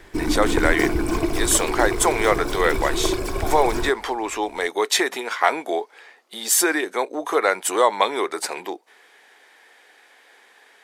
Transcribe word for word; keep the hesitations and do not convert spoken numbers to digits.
消息来源也损害重要的对外关系。部分文件暴露出美国窃听韩国、以色列跟乌克兰主要盟友的程度。